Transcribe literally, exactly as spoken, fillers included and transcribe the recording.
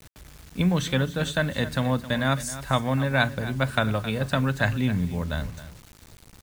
این مشکلات داشتن اعتماد به نفس، توان رهبری و خلاقیتم را تحلیل می بردند.